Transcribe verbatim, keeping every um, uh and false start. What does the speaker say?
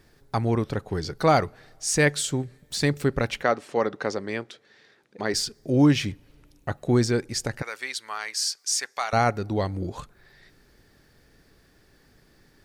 Amor, outra coisa. Claro, sexo sempre foi praticado fora do casamento, mas hoje a coisa está cada vez mais separada do amor.